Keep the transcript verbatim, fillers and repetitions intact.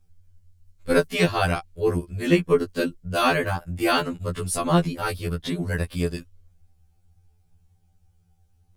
பிரத்யஹாரா ஒரு நிலைப்படுத்தல், தாரணா, தியானம் மற்றும் சமாதி ஆகியவற்றை உள்ளடக்கியது.